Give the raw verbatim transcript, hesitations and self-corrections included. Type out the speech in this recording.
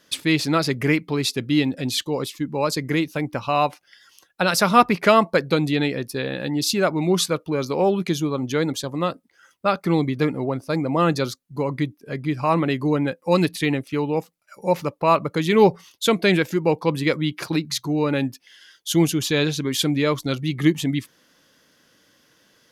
face, and that's a great place to be in, in Scottish football. That's a great thing to have. And it's a happy camp at Dundee United. Uh, and you see that with most of their players, they all look as though they're enjoying themselves. And that that can only be down to one thing. The manager's got a good a good harmony going on the training field, off off the park. Because, you know, sometimes at football clubs you get wee cliques going and so-and-so says this about somebody else, and there's wee groups and wee